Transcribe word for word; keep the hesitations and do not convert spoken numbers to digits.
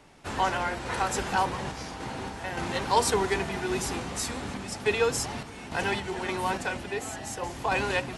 on our concept album. And, and also we're going to be releasing two music videos. I know you've been waiting a long time for this, so finally I can